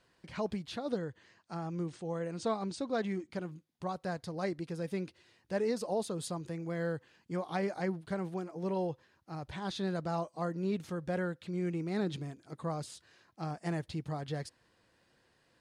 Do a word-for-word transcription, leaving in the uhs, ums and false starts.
help each other uh, move forward. And so I'm so glad you kind of brought that to light, because I think that is also something where, you know, I, I kind of went a little uh, passionate about our need for better community management across uh, N F T projects.